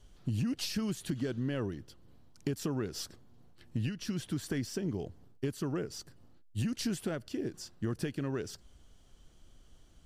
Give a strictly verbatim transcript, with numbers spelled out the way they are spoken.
You choose to get married, it's a risk. You choose to stay single, it's a risk. You choose to have kids, you're taking a risk.